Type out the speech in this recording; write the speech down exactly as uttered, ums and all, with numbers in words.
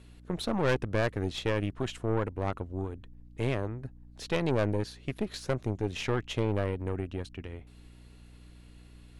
From somewhere at the back of the shed he pushed forward a block of wood, and, standing on this, he fixed something to the short chain I had noted yesterday.